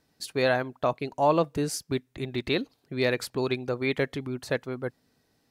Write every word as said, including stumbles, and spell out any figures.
where I am talking all of this bit in detail. We are exploring the weight attribute set web